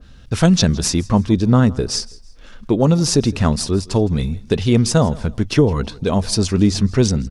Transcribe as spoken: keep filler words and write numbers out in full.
The French embassy promptly denied this, but one of the city councillors told me that he himself had procured the officer's release from prison.